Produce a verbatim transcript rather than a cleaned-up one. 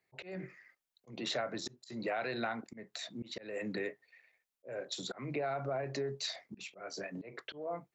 Und ich habe siebzehn Jahre lang mit Michael Ende äh, zusammengearbeitet. Ich war sein Lektor.